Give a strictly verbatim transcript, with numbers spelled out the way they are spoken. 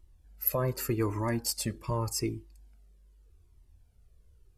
Fight for your right to party.